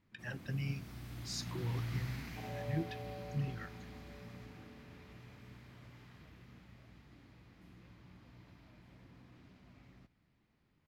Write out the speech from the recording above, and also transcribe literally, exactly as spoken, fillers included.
Anthony School in Minot, New York.